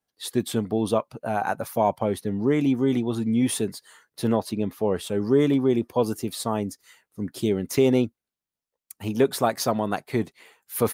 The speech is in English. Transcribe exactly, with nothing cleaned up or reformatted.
stood some balls up uh, at the far post and really, really was a nuisance to Nottingham Forest. So really, really positive signs from Kieran Tierney. He looks like someone that could fulfill